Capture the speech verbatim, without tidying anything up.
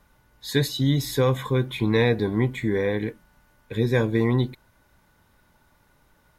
Ceux-ci s'offrent une aide mutuelle réservée uniquement